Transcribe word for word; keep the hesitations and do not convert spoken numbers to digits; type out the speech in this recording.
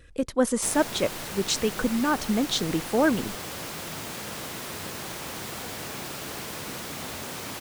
It was a subject which they could not mention before me.